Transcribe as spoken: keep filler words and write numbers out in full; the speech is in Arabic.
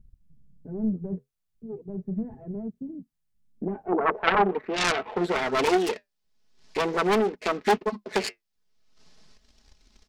تمام. بس بس في أماكن لا الأسعار اللي فيها خوذة عملية كان زمان كان في